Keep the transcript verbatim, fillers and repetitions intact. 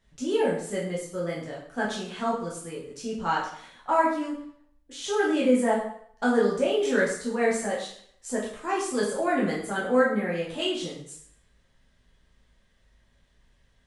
"Dear," said Miss Belinda, clutching helplessly at the teapot, "are you... surely it is a... a little dangerous to wear such... such priceless ornaments on ordinary occasions."